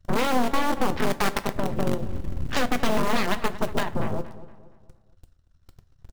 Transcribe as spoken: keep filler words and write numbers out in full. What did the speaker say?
เรื่องนี้ต้องถูกทำตามปกติใครจะไปรู้ล่ะว่าเขาคิดแบบนั้น